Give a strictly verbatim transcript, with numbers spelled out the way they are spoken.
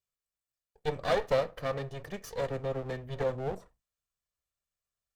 Im Alter kamen die Kriegserinnerungen wieder hoch.